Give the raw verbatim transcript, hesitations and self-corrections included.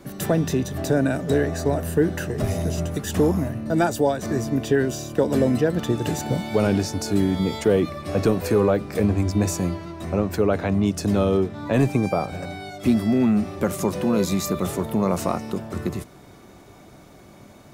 twenty to turn out lyrics like Fruit Tree is just extraordinary. And that's why this material's got the longevity that it's got. When I listen to Nick Drake, I don't feel like anything's missing. I don't feel like I need to know anything about him. Pink Moon per fortuna esiste, per fortuna l'ha fatto, perché ti